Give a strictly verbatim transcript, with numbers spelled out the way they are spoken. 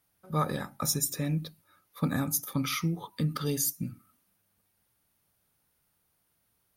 war er Assistent von Ernst von Schuch in Dresden.